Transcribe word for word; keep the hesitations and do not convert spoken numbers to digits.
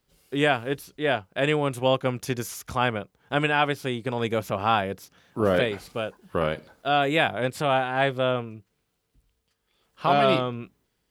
Yeah, it's yeah. Anyone's welcome to just climb it. I mean, obviously you can only go so high. It's right. face, but right. Uh, yeah, and so I, I've um. How um, many?